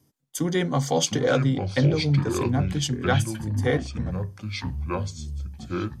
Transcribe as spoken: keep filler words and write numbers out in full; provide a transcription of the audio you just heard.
Zudem erforschte er die Änderung der synaptischen Plastizität im